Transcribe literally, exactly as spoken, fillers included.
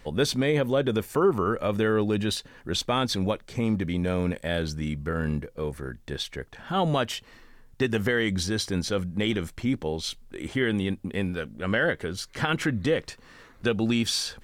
Well, this may have led to the fervor of their religious response in what came to be known as the Burned Over District. How much did the very existence of Native peoples here in the in the Americas contradict the beliefs